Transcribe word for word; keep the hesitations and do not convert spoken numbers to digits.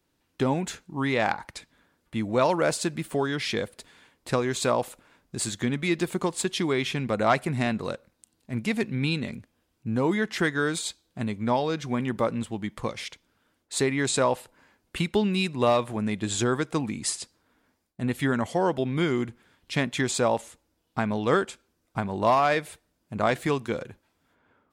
Don't react. Be well rested before your shift. Tell yourself, this is going to be a difficult situation, but I can handle it. And give it meaning. Know your triggers and acknowledge when your buttons will be pushed. Say to yourself, people need love when they deserve it the least. And if you're in a horrible mood, chant to yourself, I'm alert, I'm alive, and I feel good.